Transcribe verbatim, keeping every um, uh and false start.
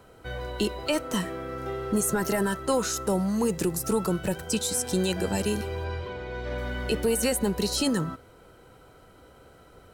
И это несмотря на то, что мы друг с другом практически не говорили. И по известным причинам